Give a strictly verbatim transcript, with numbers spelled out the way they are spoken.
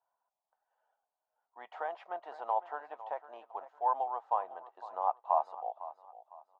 Retrenchment is an alternative technique when formal refinement is not possible.